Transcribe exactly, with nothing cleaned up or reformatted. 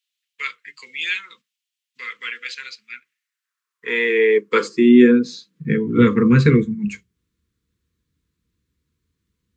comida varias veces a la semana. Eh, pastillas, eh, la farmacia lo uso mucho.